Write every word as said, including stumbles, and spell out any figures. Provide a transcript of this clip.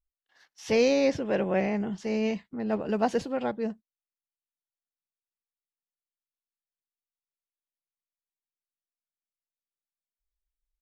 Sí, súper bueno, sí, me lo, lo pasé súper rápido.